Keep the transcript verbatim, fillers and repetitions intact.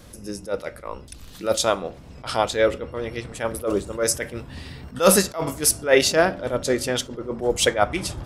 This Datacron. Dlaczego? Aha, czy ja już go pewnie kiedyś musiałem zdobyć, no bo jest w takim dosyć obvious place'ie, raczej ciężko by go było przegapić.